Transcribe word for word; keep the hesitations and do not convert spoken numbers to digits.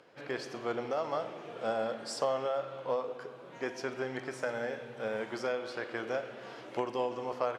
Geçti bölümde ama e, sonra o geçirdiğim iki seneyi e, güzel bir şekilde burada olduğumu fark